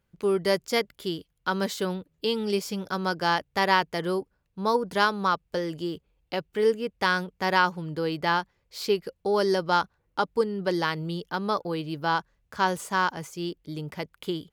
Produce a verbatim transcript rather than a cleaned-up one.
ꯄꯨꯔꯗ ꯆꯠꯈꯤ ꯑꯃꯁꯨꯡ ꯏꯪ ꯂꯤꯁꯤꯡ ꯑꯃꯒ ꯇꯔꯥꯇꯔꯨꯛ ꯃꯧꯗ꯭ꯔꯥꯃꯥꯄꯜꯒꯤ ꯑꯦꯄ꯭ꯔꯤꯜꯒꯤ ꯇꯥꯡ ꯇꯔꯥꯍꯨꯝꯗꯣꯢꯗ ꯁꯤꯈ ꯑꯣꯜꯂꯕ ꯑꯄꯨꯟꯕ ꯂꯥꯟꯃꯤ ꯑꯃ ꯑꯣꯏꯔꯤꯕ ꯈꯥꯜꯁꯥ ꯑꯁꯤ ꯂꯤꯡꯈꯠꯈꯤ꯫